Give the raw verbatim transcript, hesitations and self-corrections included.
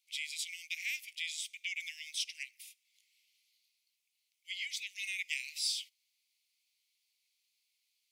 Jesus and on behalf of Jesus, but do it in their own strength. We usually run out of gas.